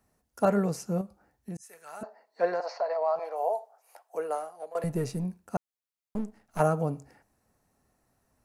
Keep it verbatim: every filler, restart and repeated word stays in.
카를로스 일 세가 열여섯 살의 왕위로 올라 어머니 대신 아라곤